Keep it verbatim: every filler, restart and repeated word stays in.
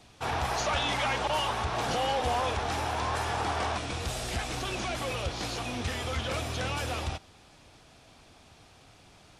世界波破網 ，Captain Fabulous 神奇隊長謝拉特。